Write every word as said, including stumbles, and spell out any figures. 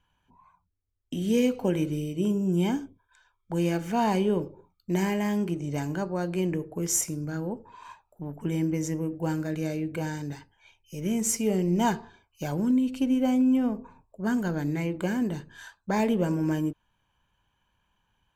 yeekolera erinnya bwe yavaayo n'alangirira nga bw'agenda okwesimbawo ku bukulembeze bw'eggwanga lya Uganda. Era ensi yonna yawuniikirira nnyo kubanga bannayuganda baali bamumanyi